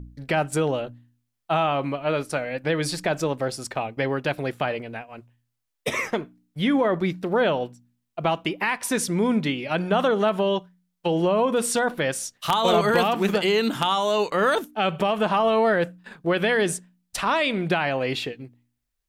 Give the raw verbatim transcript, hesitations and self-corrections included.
Godzilla. Um, oh, sorry, there was just Godzilla versus Kong. They were definitely fighting in that one. You are be thrilled about the Axis Mundi, another level below the surface, Hollow Earth within the, Hollow Earth, above the Hollow Earth, where there is time dilation.